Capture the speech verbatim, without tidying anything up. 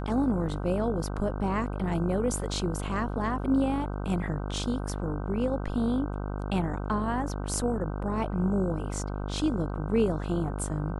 Eleanor's veil was put back, and I noticed that she was half laughing yet, and her cheeks were real pink, and her eyes were sort of bright and moist. She looked real handsome.